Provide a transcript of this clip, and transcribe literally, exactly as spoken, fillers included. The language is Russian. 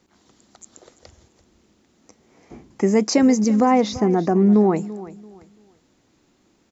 ты зачем издеваешься надо мной